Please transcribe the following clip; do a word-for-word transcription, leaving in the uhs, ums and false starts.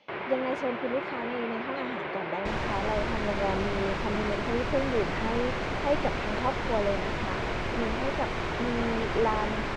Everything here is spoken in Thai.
ยังไงเชิญคุณลูกค้าใน ในห้องอาหารก่อนได้นะคะ เราทางโรงแรมมี complimentary เครื่องดื่มให้ ให้กับทั้งครอบครัวเลยนะคะ มีให้กับ มีร้าน